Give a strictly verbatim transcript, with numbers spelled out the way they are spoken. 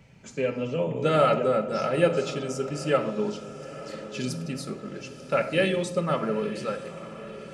Что я нажал? Да, я... да, да. А я-то через обезьяну должен. Через птицу, то бишь. Так, я ее устанавливаю сзади.